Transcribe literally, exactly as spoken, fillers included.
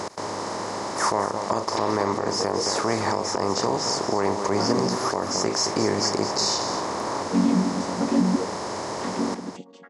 Four outlaw members and three Hells Angels were imprisoned for six years each.